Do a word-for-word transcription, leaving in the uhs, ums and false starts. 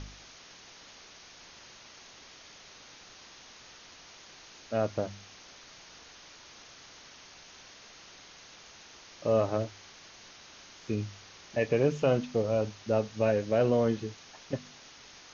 Ah, tá. Aham, sim. É interessante, pô. É, dá- vai, vai longe.